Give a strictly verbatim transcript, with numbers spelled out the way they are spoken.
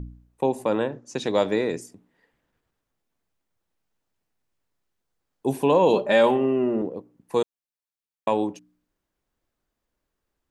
Fofa, né? Você chegou a ver esse? O Flow é um. Foi a última.